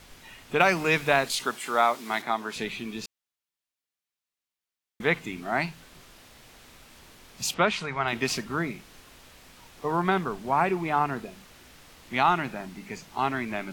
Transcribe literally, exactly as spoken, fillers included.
Did I live that scripture out in my conversation? Just convicting, right? Especially when I disagree. But remember, why do we honor them? We honor them because honoring them is